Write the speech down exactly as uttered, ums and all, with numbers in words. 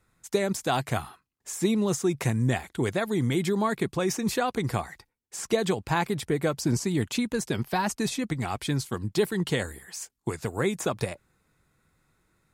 Stamps dot com. Seamlessly connect with every major marketplace and shopping cart. Schedule package pickups and see your cheapest and fastest shipping options from different carriers with the rates up to